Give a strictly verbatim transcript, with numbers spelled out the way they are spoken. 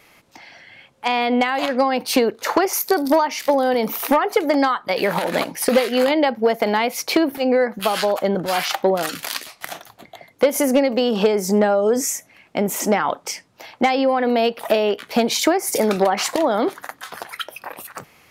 And now you're going to twist the blush balloon in front of the knot that you're holding so that you end up with a nice two-finger bubble in the blush balloon. This is going to be his nose and snout. Now you want to make a pinch twist in the blush balloon.